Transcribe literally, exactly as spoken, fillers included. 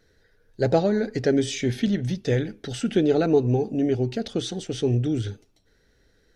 La parole est à Monsieur Philippe Vitel, pour soutenir l'amendement numéro quatre cent soixante-douze.